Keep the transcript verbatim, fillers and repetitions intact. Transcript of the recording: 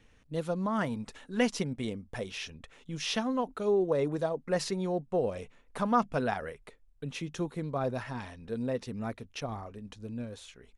Never mind, let him be impatient. You shall not go away without blessing your boy. Come up, Alaric." And she took him by the hand and led him like a child into the nursery.